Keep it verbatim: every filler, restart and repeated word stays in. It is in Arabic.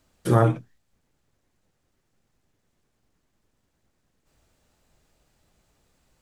معلم.